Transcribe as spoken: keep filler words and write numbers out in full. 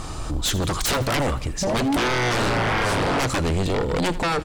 仕事がちゃんとあるわけですよね。その中で非常にこう